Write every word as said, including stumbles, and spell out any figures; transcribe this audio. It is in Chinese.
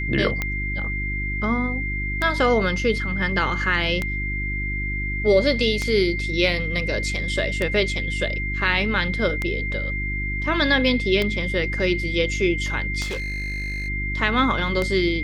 旅游。哦，那时候我们去长滩岛还，我是第一次体验那个潜水，水肺潜水还蛮特别的。他们那边体验潜水可以直接去船潜，台湾好像都是